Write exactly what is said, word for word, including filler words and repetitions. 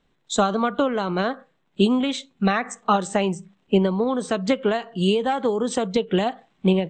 so அது மட்டும் இல்லாமல் இங்கிலீஷ், மேக்ஸ் ஆர் சயின்ஸ் இந்த மூணு சப்ஜெக்டில் ஏதாவது ஒரு சப்ஜெக்டில் நீங்கள்